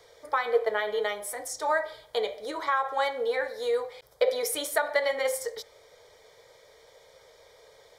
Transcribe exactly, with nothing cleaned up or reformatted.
Find at the ninety-nine cent store, and if you have one near you, if you see something in this